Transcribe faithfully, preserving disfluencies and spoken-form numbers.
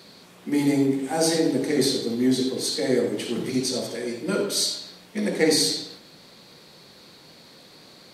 Meaning, as in the case of the musical scale, which repeats after eight notes, in the case